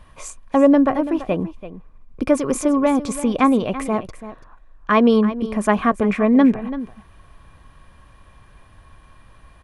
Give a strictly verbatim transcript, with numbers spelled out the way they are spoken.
I remember everything, because it was so rare to see any except... I mean, because I happen to remember.